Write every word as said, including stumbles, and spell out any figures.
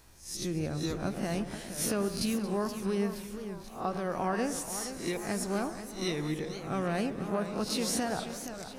Studio. Okay. So do you work with other artists yep. as well? Yeah, we do. All right. What, what's your setup?